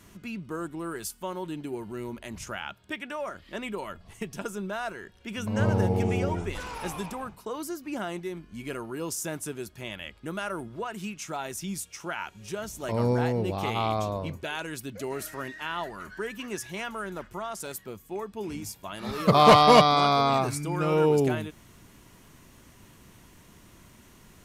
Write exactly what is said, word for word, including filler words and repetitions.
B burglar is funneled into a room and trapped. Pick a door, any door, it doesn't matter, because none of them can be opened. As the door closes behind him, you get a real sense of his panic. No matter what he tries, he's trapped, just like oh, a rat in a wow. cage. He batters the doors for an hour, breaking his hammer in the process before police finally arrive. Uh, Luckily, the store no. owner was kind of